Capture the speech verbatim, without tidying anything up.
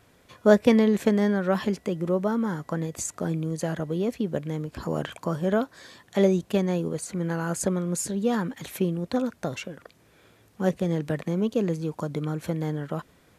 وكان للفنان الراحل تجربة مع قناة سكاي نيوز عربية في برنامج حوار القاهرة الذي كان يبث من العاصمة المصرية عام ألفين وثلاثة عشر، وكان البرنامج الذي يقدمه الفنان الراحل